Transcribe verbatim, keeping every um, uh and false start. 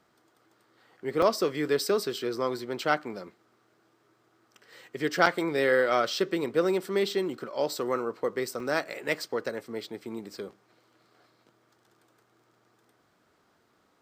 We can also view their sales history as long as you've been tracking them. If you're tracking their uh, shipping and billing information, you could also run a report based on that and export that information if you needed to.